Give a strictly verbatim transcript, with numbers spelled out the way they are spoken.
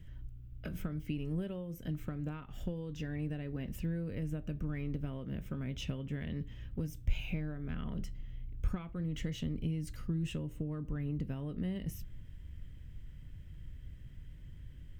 from feeding littles and from that whole journey that I went through is that the brain development for my children was paramount. Proper nutrition is crucial for brain development.